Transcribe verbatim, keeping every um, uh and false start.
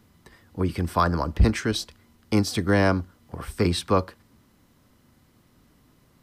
or you can find them on Pinterest, Instagram, or Facebook.